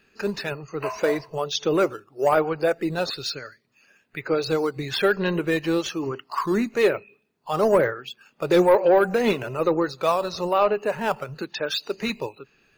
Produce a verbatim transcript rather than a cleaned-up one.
contend for the faith once delivered. Why would that be necessary? Because there would be certain individuals who would creep in unawares, but they were ordained. In other words, God has allowed it to happen to test the people.